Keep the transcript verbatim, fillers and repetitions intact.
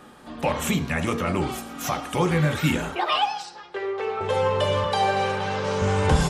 Por fin hay otra luz. Factor Energía.